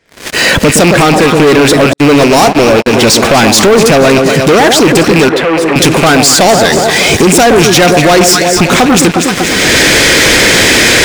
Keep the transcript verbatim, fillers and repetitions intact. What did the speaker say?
But some content creators are doing a lot more than just crime storytelling. They're actually dipping their toes into crime solving. Insider's Jeff Weiss, who covers the...